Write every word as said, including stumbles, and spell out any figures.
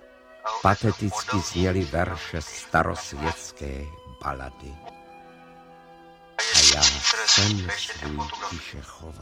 Pateticky zněly verše starosvětské balady. A já jsem svůj tiše choval.